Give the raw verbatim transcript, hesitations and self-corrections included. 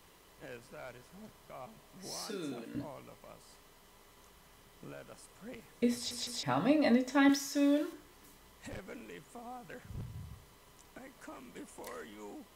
as that is what God wants of all of us. Let us pray. Is she coming anytime soon? Heavenly Father, I come before you